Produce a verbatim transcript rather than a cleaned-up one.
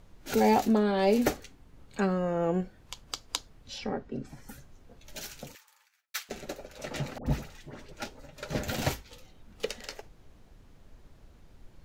grab my um, Sharpies.